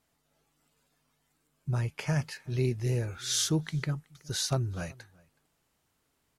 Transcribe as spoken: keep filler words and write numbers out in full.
My cat lay there soaking up the sunlight.